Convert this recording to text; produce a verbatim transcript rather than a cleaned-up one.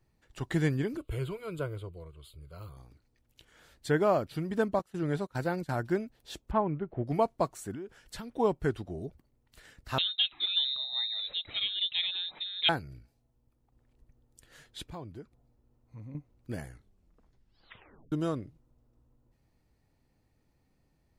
좋게 된 일은 그 배송 현장에서 벌어졌습니다. 제가 준비된 박스 중에서 가장 작은 십 파운드 고구마 박스를 창고 옆에 두고 다 한 십 파운드? 네. 그러면